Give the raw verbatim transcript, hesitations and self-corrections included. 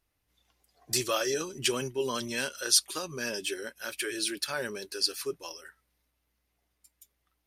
Di Vaio joined Bologna as club manager after his retirement as a footballer.